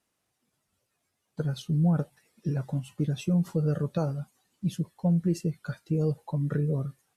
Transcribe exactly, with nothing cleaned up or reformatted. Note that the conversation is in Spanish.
Tras su muerte, la conspiración fue derrotada y sus cómplices castigados con rigor.